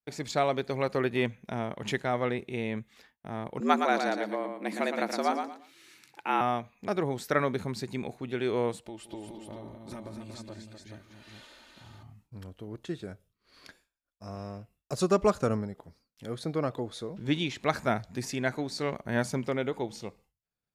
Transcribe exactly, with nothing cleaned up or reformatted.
bych si přál, aby tohleto lidi uh, očekávali i uh, od makléře, aby ho nechali pracovat. A na druhou stranu bychom se tím ochudili o spoustu, spoustu zábavných historií. No to určitě. A, a co ta plachta, Dominiku? Já už jsem to nakousl. Vidíš, plachta, ty jsi ji nakousl a já jsem to nedokousl.